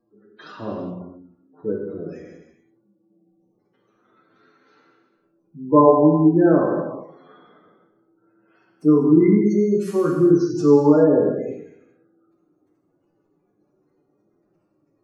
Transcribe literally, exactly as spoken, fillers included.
come quickly. But we know the reason for his delay